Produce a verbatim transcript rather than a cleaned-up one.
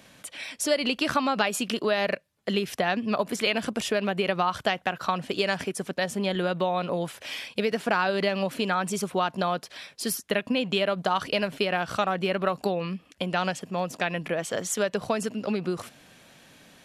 So die liedjie gaan maar basically oor liefde, maar obviously enige persoon wat deur 'n wagtydperk gaan vir enigiets, of dit is in jou loopbaan, of jy weet 'n verhouding, of finansies, of what not, soos druk net deur op dag eenenveertig, gaan daar deurbraak kom, en dan is dit maanskyn en rose. So toe gooi ons dit om die boeg.